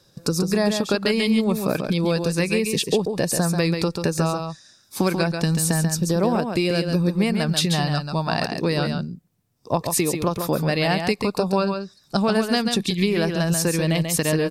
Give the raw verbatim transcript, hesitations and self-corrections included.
az ugrásokat, de ilyen nyúlfarknyi volt az egész, és ott eszembe jutott ez a Forgotten Sands, hogy a rohadt életben, hogy miért nem csinálnak ma már olyan akció-platformer játékot, ahol, ahol ez nem csak így véletlenszerűen egyszer